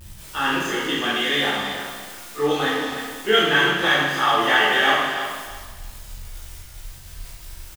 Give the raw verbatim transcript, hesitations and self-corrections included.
อ่านหนังสือพิมพ์วันนี้หรือยังรู้ไหมเรื่องนั้นแทนข่าวใหญ่ไปแล้ว